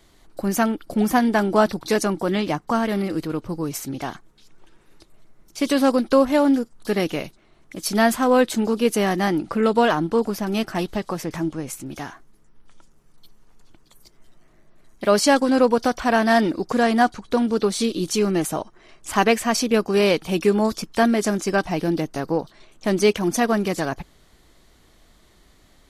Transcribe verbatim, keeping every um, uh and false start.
공산, 공산당과 독재 정권을 약화하려는 의도로 보고 있습니다. 시 주석은 또 회원국들에게 지난 사월 중국이 제안한 글로벌 안보 구상에 가입할 것을 당부했습니다. 러시아군으로부터 탈환한 우크라이나 북동부 도시 이지움에서 사백사십여 구의 대규모 집단 매장지가 발견됐다고 현지 경찰 관계자가 밝혔습니다.